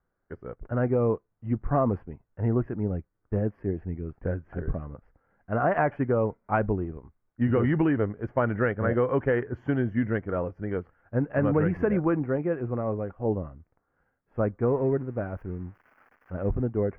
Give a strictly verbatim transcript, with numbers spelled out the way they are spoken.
What's up? And I go, you promised me. And he looks at me like, dead serious. And he goes, dead serious. I promise. And I actually go, I believe him. You go, you believe him. It's fine to drink. And yeah. I go, okay, as soon as you drink it, Ellis. And he goes, and and when he said that. he wouldn't drink it is when I was like, hold on. So I go over to the bathroom, and I open the door to